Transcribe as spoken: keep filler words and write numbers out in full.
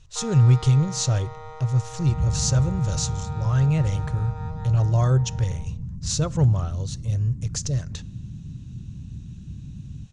Soon we came in sight of a fleet of seven vessels lying at anchor in a large bay, several miles in extent.